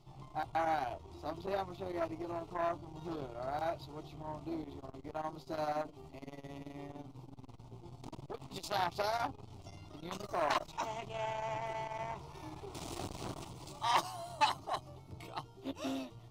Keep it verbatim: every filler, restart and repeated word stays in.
Alright, so I'm saying I'm going to show you how to get on a car from the hood, alright? So what you're going to do is you're going to get on the side and put your side side and you're in the car. Oh, God.